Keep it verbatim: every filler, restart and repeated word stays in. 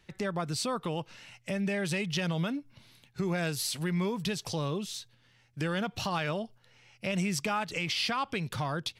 right there by the circle, and there's a gentleman who has removed his clothes. They're in a pile, and he's got a shopping cart